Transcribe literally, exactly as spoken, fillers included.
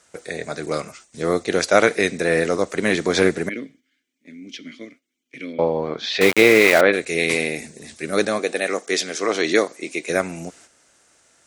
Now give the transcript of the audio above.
eh, matricularnos. Yo quiero estar entre los dos primeros, si puede ser el primero, es mucho mejor. Pero sé que, a ver, que el primero que tengo que tener los pies en el suelo soy yo y que quedan muy...